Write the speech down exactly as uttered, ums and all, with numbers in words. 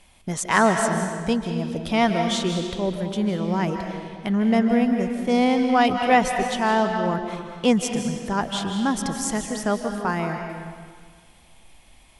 Miss Allison, thinking of the candle she had told Virginia to light, and remembering the thin white dress the child wore, instantly thought she must have set herself afire.